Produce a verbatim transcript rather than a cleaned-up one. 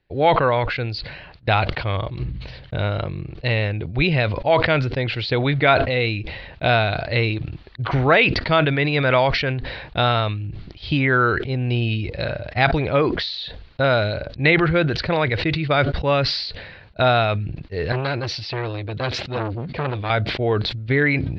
walker auctions dot com, um, and we have all kinds of things for sale. We've got a uh, a great condominium at auction um, here in the uh, Appling Oaks uh, neighborhood. That's kind of like a fifty-five plus. Um, not necessarily, but that's the kind of the vibe for it. It's very